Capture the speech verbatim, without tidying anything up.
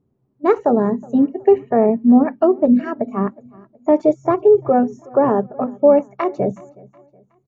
Nephila seem to prefer more open habitat, such as second-growth scrub or forest edges.